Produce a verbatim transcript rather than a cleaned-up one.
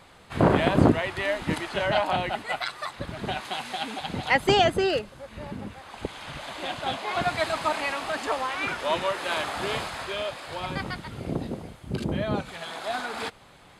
Yes, right there. Give each other a hug. Así, así. One more time. Three, two, one. Vean, que se le vean los dientes.